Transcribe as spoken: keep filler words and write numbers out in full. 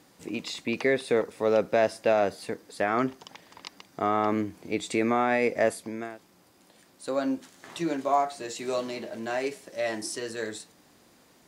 each speaker so for the best uh, sound. Um, H D M I, S M A T. So when to unbox this, you will need a knife and scissors.